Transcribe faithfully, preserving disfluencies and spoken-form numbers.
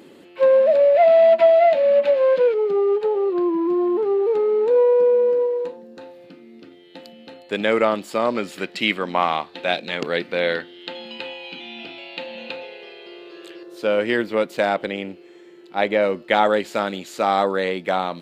The note on some is the Tever Ma, that note right there. So here's what's happening. I go ga re sa ni sa re ga